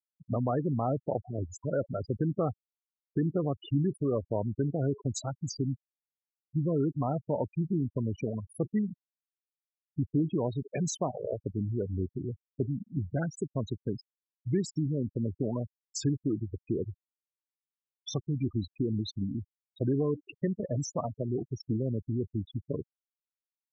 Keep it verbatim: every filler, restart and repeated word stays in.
man var ikke meget for at registrere dem. Altså dem, der, dem, der var kildefører for dem, dem, der havde kontakten til dem, de var jo ikke meget for at give de informationer, fordi de følte jo også et ansvar over for den her medfører. Fordi i værste konsekvens, hvis de her informationer tilføjede det forkerte, så kunne de risikere at miste livet. Så det var jo et kæmpe ansvar, der lå på skuldrene af de her politifolk.